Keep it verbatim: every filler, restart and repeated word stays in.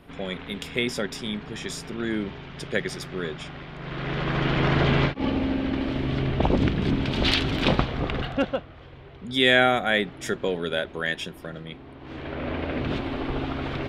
point in case our team pushes through to Pegasus Bridge. Yeah, I trip over that branch in front of me.